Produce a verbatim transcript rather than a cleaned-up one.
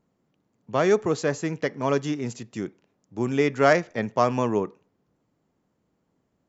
Bioprocessing Technology Institute, Boon Lay Drive and Palmer Road.